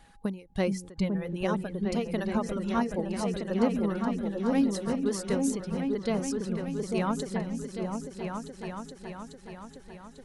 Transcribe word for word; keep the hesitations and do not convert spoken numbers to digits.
When you had placed the dinner in the oven and taken a couple of highballs into the living room, Rainsford was still sitting at the desk with the artifact.